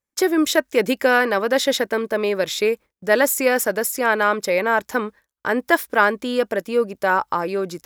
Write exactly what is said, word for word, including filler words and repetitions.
पञ्चविंशत्यधिक नवदशशतं तमे वर्षे दलस्य सदस्यानां चयनार्थम् अन्तःप्रान्तीयप्रतियोगिता आयोजिता।